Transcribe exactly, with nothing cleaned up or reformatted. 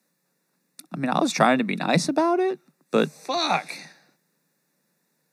I mean, I was trying to be nice about it, but fuck.